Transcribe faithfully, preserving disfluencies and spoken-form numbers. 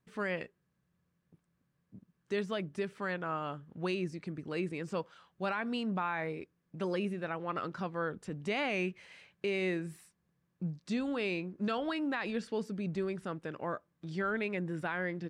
different, there's like different uh, ways you can be lazy. And so what I mean by the lazy that I want to uncover today is doing, knowing that you're supposed to be doing something or yearning and desiring to